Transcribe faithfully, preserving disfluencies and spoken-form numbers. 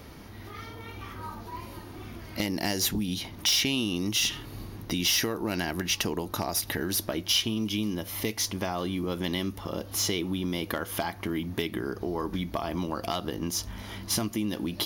And as we change these short-run average total cost curves by changing the fixed value of an input, say we make our factory bigger or we buy more ovens, something that we